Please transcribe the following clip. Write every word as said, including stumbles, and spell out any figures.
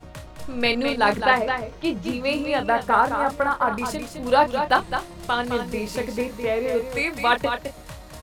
ਮੈਨੂੰ ਲੱਗਦਾ ਹੈ ਕਿ ਜਿਵੇਂ ਹੀ ਅਦਾਕਾਰ ਨੇ ਆਪਣਾ ਆਡੀਸ਼ਨ ਪੂਰਾ ਕੀਤਾ ਤਾਂ ਨਿਰਦੇਸ਼ਕ ਦੇ ਚਿਹਰੇ ਉੱਤੇ ਵੱਟ